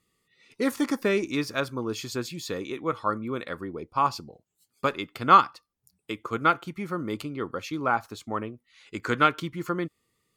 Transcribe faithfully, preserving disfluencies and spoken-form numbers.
If the Cathay is as malicious as you say, it would harm you in every way possible. But it cannot. It could not keep you from making your Reshi laugh this morning. It could not keep you from